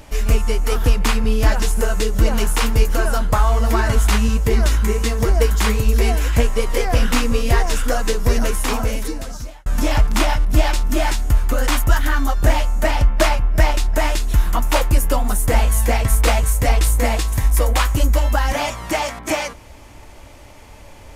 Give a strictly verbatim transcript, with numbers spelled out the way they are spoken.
Hate that they can't be me, I just love it when they see me, cause I'm ballin' while they sleeping, living what they dreaming. Hate that they can't be me, I just love it when they see me. Yap, yap, yap, yap, but it's behind my back, back, back, back, back. I'm focused on my stack, stack, stack, stack, stack, so I can go by that, that, that.